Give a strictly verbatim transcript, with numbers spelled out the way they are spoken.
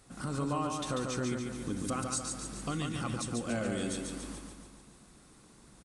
has a large territory with vast, uninhabitable areas